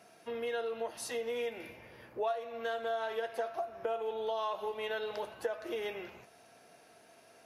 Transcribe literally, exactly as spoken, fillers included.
من المحسنين وإنما يتقبل الله من المتقين.